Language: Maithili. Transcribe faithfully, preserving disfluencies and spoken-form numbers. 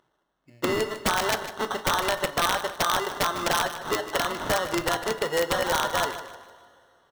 देवपालक कुछ कालक बाद पाल साम्राज्य क्रमशः विघटित हेबय लागल।